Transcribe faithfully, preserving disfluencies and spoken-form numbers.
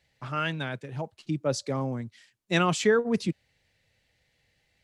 behind that that helped keep us going. And I'll share with you